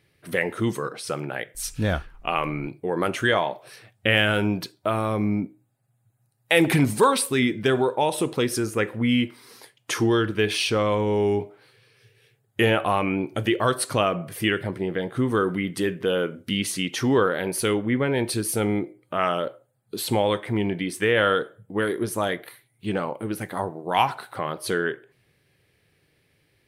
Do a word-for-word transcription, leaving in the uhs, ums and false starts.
Vancouver some nights. Yeah. Um, or Montreal. And um, and conversely, there were also places like we toured this show in, um, at the Arts Club Theatre Company in Vancouver. We did the B C tour. And so we went into some uh, smaller communities there where it was like, you know, it was like a rock concert